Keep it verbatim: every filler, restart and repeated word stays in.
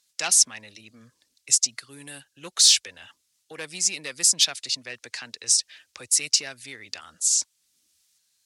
Das, meine Lieben, ist die grüne Luchsspinne oder wie sie in der wissenschaftlichen Welt bekannt ist, Poinsettia viridans.